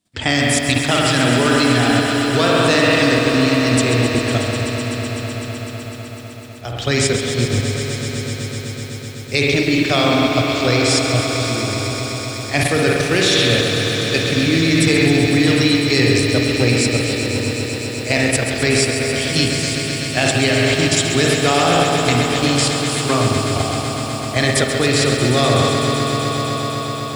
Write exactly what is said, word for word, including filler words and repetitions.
Pence becomes in a worthy manner, what then can the communion table become? A place of healing. It can become a place of healing. And for the Christian, the communion table really is the place of healing. And it's a place of peace, as we have peace with God and peace from God. And it's a place of love.